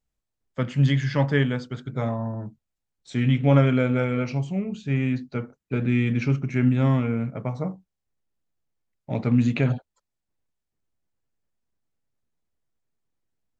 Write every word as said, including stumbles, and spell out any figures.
Enfin, tu me dis que tu chantais, là, c'est parce que t'as un... C'est uniquement la, la, la, la chanson ou c'est t'as, t'as des, des choses que tu aimes bien euh, à part ça, en termes musical?